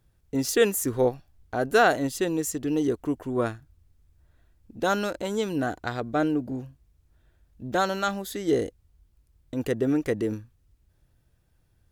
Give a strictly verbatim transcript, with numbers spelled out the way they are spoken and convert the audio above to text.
Nhyiren si hɔ. Adze a nhyiren no si do no yɛ kurukuruwa. Dan no enyim na ahaban no gu. Dan no n'ahosu yɛ nkedem nkedem.